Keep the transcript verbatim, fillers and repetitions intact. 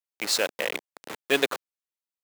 he said, hey. Then the